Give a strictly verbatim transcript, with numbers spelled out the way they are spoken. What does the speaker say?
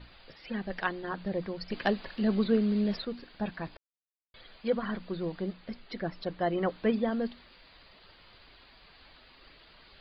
ሲያበቃና በረዶ ሲቀልጥ ለጉዞ የሚነሱት በርካታ የባህር ጉዞ ግን እጅግ አስቸጋሪ ነው። በየዓመቱ